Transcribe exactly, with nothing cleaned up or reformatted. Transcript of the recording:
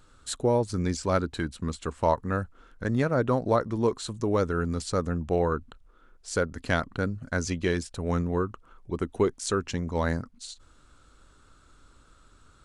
Squalls in these latitudes, Mister Faulkner, and yet I don't like the looks of the weather in the southern board," said the captain, as he gazed to windward with a quick, searching glance.